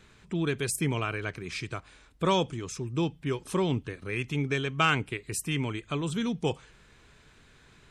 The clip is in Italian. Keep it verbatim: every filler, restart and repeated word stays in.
per stimolare la crescita. Proprio sul doppio fronte, rating delle banche e stimoli allo sviluppo,